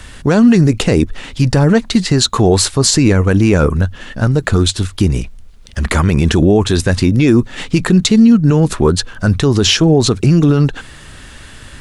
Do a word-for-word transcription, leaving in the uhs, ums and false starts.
Rounding the Cape, he directed his course for Sierra Leone and the coast of Guinea, and coming into waters that he knew, he continued northwards until the shores of England